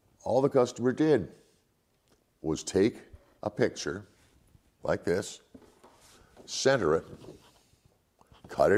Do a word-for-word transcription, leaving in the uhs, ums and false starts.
All the customer did was take a picture like this, center it, cut it